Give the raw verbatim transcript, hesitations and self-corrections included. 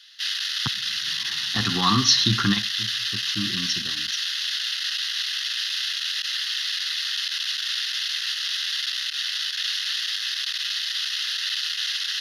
At once he connected the two incidents.